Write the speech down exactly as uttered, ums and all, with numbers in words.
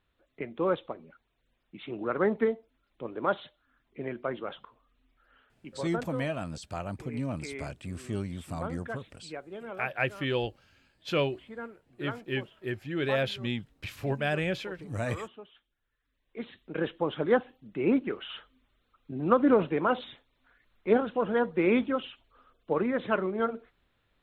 en toda España y singularmente donde más, en el País Vasco. So you put me on the spot. I'm putting you on the spot. Do you feel you found your purpose? I, I feel so. If if if you had asked me before Matt answered, right? Es responsabilidad de ellos, no de los demás. Es responsabilidad de ellos por ir a esa reunión